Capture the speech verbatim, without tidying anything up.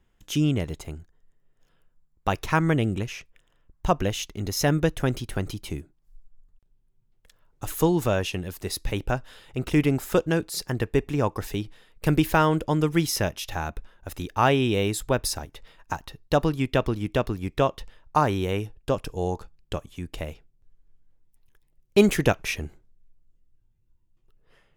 Gene Editing by Cameron English, published in December twenty twenty-two. A full version of this paper, including footnotes and a bibliography, can be found on the Research tab of the I E A's website at w w w dot i e a dot org dot u k. Introduction.